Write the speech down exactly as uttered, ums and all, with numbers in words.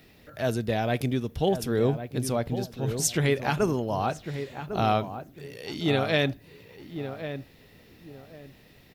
As a dad, I can do the pull As through, dad, and so I can just pull straight so out of the lot. Straight out of the um, lot. You know, uh, and you know, and you know, and.